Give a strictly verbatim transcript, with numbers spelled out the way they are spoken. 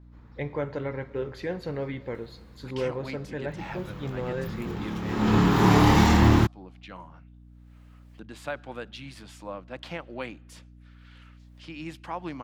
En cuanto a la reproducción, son ovíparos. Sus huevos son pelágicos y no adhesivos. The disciple that Jesus loved. I can't wait. He, he's probably my